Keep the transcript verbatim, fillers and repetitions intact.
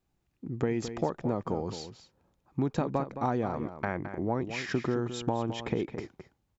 braised pork knuckles, murtabak ayam, and white sugar sponge cake.